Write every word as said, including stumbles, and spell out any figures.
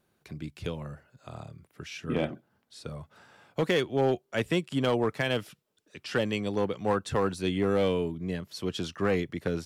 can be killer um, for sure. Yeah. So, okay, well, I think, you know, we're kind of trending a little bit more towards the Euro nymphs, which is great because